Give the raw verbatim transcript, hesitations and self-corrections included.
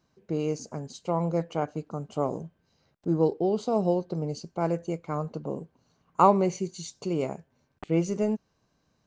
repairs, and stronger traffic control. We will also hold the municipality accountable. Our message is clear. Residents